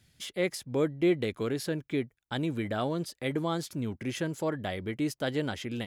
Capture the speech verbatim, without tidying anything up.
CherishX birthday decoration किट आनी विडावन्स advanced nutrition for diabetes ताजें नाशिल्ले.